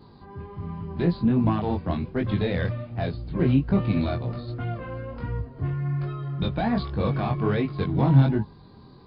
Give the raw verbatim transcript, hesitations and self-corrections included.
This new model from Frigidaire has three cooking levels. The fast cook operates at one hundred